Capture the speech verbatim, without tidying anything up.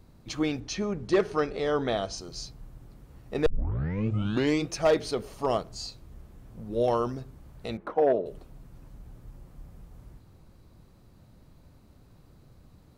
between two different air masses. And there are main types of fronts, warm and cold.